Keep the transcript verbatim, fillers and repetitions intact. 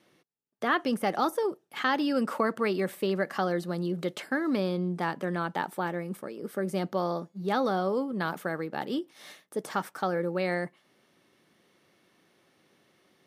That being said, also, how do you incorporate your favorite colors when you've determined that they're not that flattering for you? For example, yellow, not for everybody. It's a tough color to wear.